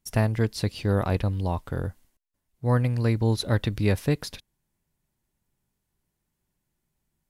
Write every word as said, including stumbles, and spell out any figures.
Standard Secure Item Locker. Warning labels are to be affixed